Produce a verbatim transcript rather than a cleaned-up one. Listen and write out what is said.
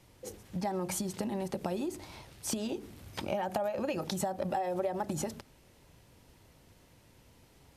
ya no existen en este país. Sí, a través, digo, quizá habría matices.